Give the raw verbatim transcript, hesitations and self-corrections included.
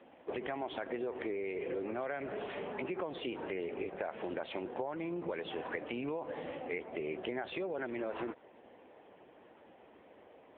Explicamos a aquellos que lo ignoran en qué consiste esta Fundación Koning, cuál es su objetivo, este, qué nació, bueno, en mil novecientos